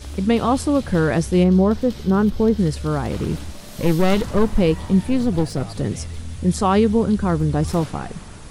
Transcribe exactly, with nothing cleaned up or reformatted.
It may also occur as the amorphous, non-poisonous variety, a red, opaque, infusible substance, insoluble in carbon disulfide.